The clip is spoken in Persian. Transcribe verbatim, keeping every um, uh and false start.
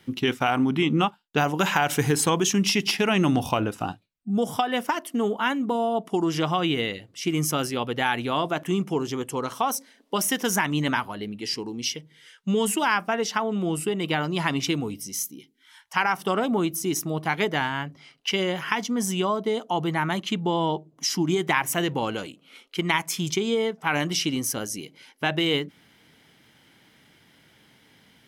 که فرمودین اینا در واقع حرف حسابشون چیه؟ چرا اینا مخالفن؟ مخالفت نوعاً با پروژه های شیرین سازی آب دریا و تو این پروژه به طور خاص با سه تا زمین مقاله میگه شروع میشه. موضوع اولش همون موضوع نگرانی همیشه محیط زیستیه. طرفدارای محیط زیست معتقدن که حجم زیاد آب نمکی با شوری درصد بالایی که نتیجه فرآیند شیرین سازیه و به